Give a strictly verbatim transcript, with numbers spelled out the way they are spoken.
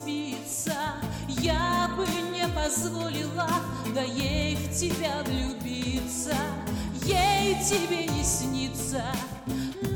Я бы не позволила, да ей в тебя влюбиться, ей тебе не снится.